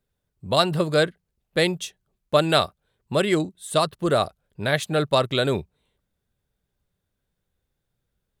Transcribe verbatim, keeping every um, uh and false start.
బాంధవ్గర్, పెంచ్, పన్నా మరియు సాత్పురా నేషనల్ పార్కులను